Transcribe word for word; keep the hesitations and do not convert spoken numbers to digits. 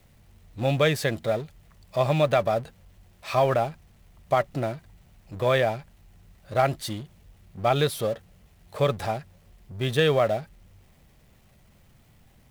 Mumbai central, Ahmedabad, Howrah, Patna, Gaya, Ranchi, Balasore, Khordha, Vijayawada